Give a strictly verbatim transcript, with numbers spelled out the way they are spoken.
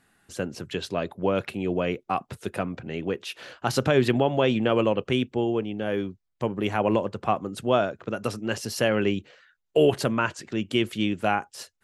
sense of just like working your way up the company, which I suppose in one way, you know, a lot of people and you know probably how a lot of departments work, but that doesn't necessarily automatically give you that